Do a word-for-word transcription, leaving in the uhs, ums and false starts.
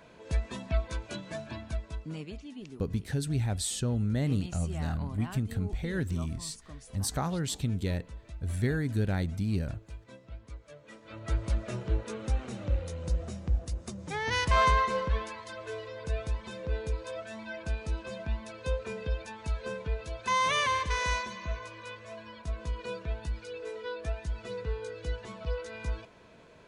But because we have so many of them, we can compare these, and scholars can get a very good idea